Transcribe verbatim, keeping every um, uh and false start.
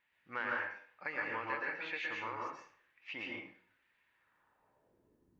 مرد: آیا مادر پیش شماست؟ فیلم